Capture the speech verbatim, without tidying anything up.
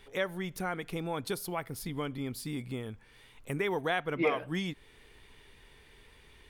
every time it came on just so I can see Run D M C again. And they were rapping about yeah. Reed.